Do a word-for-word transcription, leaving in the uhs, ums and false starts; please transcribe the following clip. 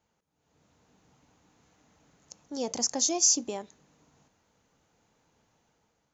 нет расскажи о себе